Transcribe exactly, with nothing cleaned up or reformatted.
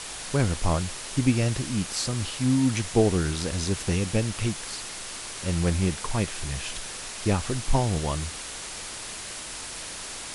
whereupon he began to eat some huge boulders as if they had been cakes, and when he had quite finished, he offered Paul one.